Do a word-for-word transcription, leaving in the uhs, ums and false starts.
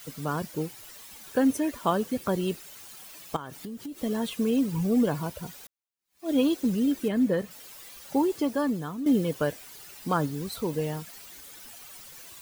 इतवार को concert hall के करीब पार्किंग की तलाश में घूम रहा था और एक मील के अंदर कोई जगह ना मिलने पर मायूस हो गया।